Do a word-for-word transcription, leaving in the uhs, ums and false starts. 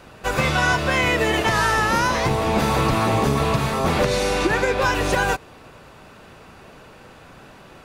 Everybody's trying to